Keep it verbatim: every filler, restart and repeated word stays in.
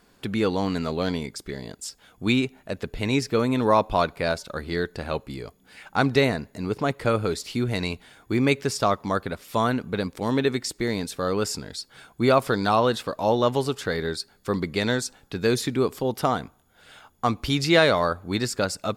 to be alone in the learning experience. We at the Pennies Going in Raw podcast are here to help you. I'm Dan, and with my co-host Hugh Henney, we make the stock market a fun but informative experience for our listeners. We offer knowledge for all levels of traders, from beginners to those who do it full time. On P G I R, we discuss up